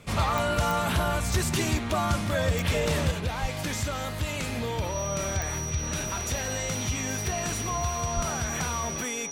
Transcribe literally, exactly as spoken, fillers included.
All our hearts just keep on breaking, like there's something more. I'm telling you there's more. I'll be